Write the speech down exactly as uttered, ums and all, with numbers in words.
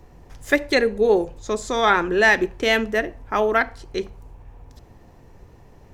feccere goo so sowama laabi temedere hawrat e